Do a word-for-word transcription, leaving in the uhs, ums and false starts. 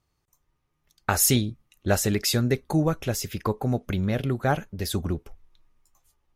Así, la selección de Cuba clasificó como primer lugar de su grupo.